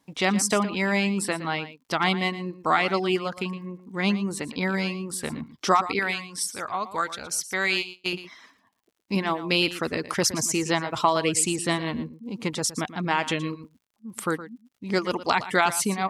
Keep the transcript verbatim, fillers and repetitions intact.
gemstone earrings and like diamond bridal-y looking rings and earrings and drop earrings. They're all gorgeous. Very, you know, made for the Christmas season or the holiday season. And you can just imagine for your little black dress, you know,